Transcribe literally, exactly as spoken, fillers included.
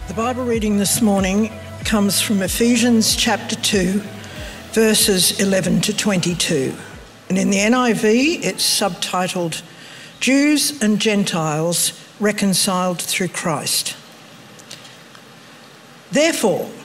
The Bible reading this morning comes from Ephesians chapter two, verses eleven to twenty-two. And in the N I V, it's subtitled, Jews and Gentiles Reconciled Through Christ. Therefore,